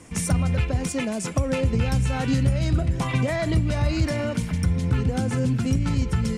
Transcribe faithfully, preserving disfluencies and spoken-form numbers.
Some of the person has already answered your name. Anyway, it doesn't beat you.